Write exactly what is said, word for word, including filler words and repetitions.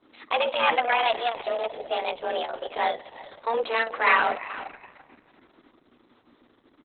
I think they had the right idea of doing this in San Antonio because hometown crowd,